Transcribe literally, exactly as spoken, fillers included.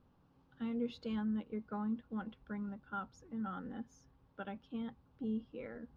I understand that you're going to want to bring the cops in on this, but I can't be here.